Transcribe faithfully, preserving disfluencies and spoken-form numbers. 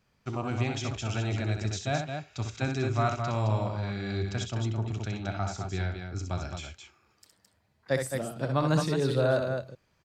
że mamy większe obciążenie genetyczne, to wtedy warto y, też tą lipoproteinę A sobie zbadać. Ekstra. Mam nadzieję, że